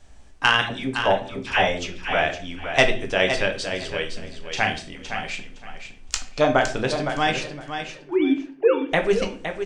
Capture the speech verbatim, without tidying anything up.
and you've got the page where you edit the data, so this is where you can change the information. Going back to the list information, everything, everything.